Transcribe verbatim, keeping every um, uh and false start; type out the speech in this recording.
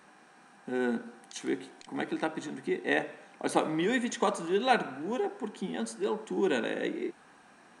Uh, deixa eu ver aqui, como é que ele está pedindo aqui. É, olha só, mil e vinte e quatro de largura por quinhentos de altura, né? E